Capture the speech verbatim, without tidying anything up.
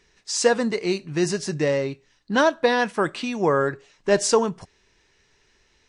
Seven to eight visits a day. Not bad for a keyword that's so important.